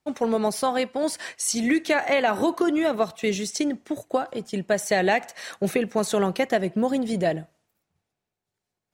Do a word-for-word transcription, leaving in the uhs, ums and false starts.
Pour le moment sans réponse. Si Lucas L a reconnu avoir tué Justine, pourquoi est-il passé à l'acte ? On fait le point sur l'enquête avec Maureen Vidal.